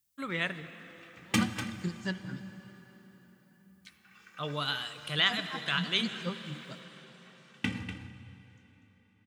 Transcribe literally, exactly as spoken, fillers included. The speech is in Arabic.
كله بيهرج. هو كلاعب وكعقلية